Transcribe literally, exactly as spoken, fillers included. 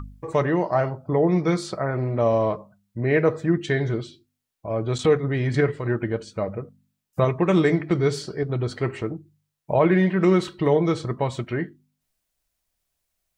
for you. I've cloned this and uh, made a few changes uh, just so it will be easier for you to get started. So I'll put a link to this in the description. All you need to do is clone this repository.